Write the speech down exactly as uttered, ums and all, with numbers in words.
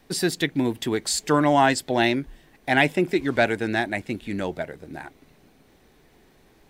narcissistic move to externalize blame, and I think that you're better than that, and I think you know better than that.